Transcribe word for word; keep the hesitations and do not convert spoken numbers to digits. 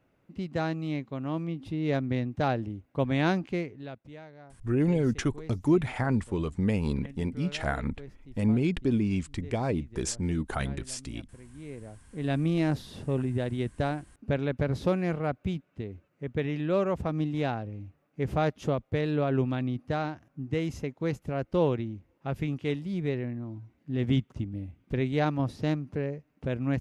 Bruno took a good handful of mane in each hand and made believe to guide this new kind of steed. E la mia solidarietà per le persone rapite e per i loro familiari, e faccio appello all'umanità dei sequestratori affinché liberino le vittime. Preghiamo sempre per